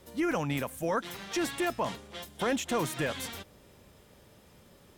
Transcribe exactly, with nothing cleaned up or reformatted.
You don't need a fork, just dip them. French toast dips.